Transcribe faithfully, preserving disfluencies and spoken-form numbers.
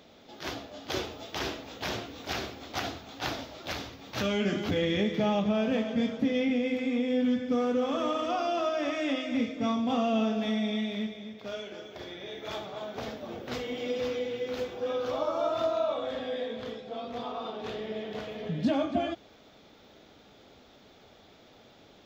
तड़पेगा हर एक तीर तो रोएंगी कमाने, तड़पेगा हर एक तीर तो रोएंगी कमाने। जब